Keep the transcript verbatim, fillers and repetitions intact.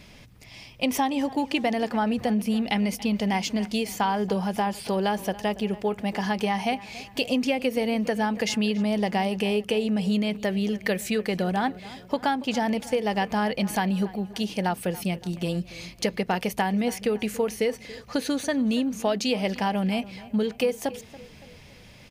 इंसानी हुकूक की बैनुल अक़वामी तंजीम amnesty international की साल दो हज़ार सोलह सत्रह की रिपोर्ट में कहा गया है कि इंडिया के ज़ेरे इंतज़ाम कश्मीर में लगाए गए कई महीने तवील कर्फ्यू के दौरान हुकाम की जानिब से लगातार इंसानी हुकूक की खिलाफ वर्जियाँ की गईं, जबकि पाकिस्तान में सिक्योरिटी फोर्सेस खुसूसन नीम फौजी एहलकारों ने मुल्क के सब